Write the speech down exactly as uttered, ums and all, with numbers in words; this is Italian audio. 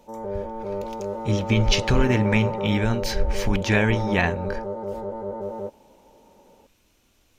Il vincitore del Main Event fu Jerry Yang.